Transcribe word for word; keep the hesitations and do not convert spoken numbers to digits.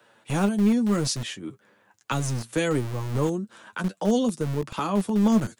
He had a numerous issue, as is very well known, and all of them were powerful monarchs.